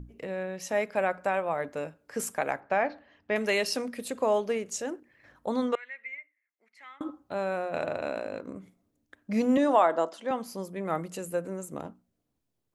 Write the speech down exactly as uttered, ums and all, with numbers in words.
e, şey karakter vardı. Kız karakter. Benim de yaşım küçük olduğu için onun böyle bir uçan e, günlüğü vardı, hatırlıyor musunuz bilmiyorum, hiç izlediniz mi?